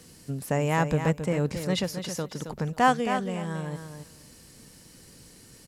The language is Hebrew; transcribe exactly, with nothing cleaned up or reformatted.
זה היה באמת עוד לפני שעשו את הסרט הדוקומנטרי עליה.